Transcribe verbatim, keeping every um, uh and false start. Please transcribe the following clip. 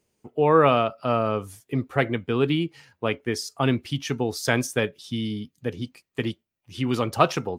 aura of impregnability, like this unimpeachable sense that he that he that he he was untouchable,